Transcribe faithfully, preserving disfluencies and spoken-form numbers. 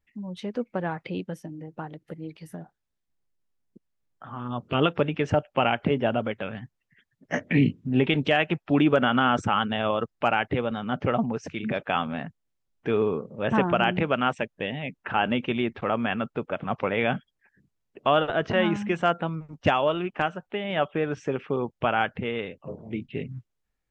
मुझे तो पराठे ही पसंद है पालक पनीर के साथ। हाँ, पालक पनीर के साथ पराठे ज्यादा बेटर है। लेकिन क्या है कि पूड़ी बनाना आसान है और पराठे बनाना थोड़ा मुश्किल का काम है। तो वैसे हाँ हाँ पराठे बना सकते हैं, खाने के लिए थोड़ा मेहनत तो करना पड़ेगा। और अच्छा, इसके हाँ। साथ हम चावल भी खा सकते हैं या फिर सिर्फ पराठे और पूड़ी के?